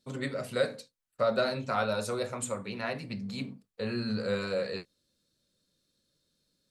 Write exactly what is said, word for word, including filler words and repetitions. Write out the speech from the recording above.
السطر بيبقى فلات، فده انت على زاويه خمسة وأربعين عادي بتجيب ال- آه،